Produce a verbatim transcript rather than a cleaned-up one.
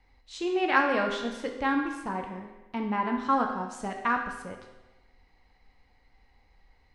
She made Alyosha sit down beside her, and Madame Holikov sat opposite.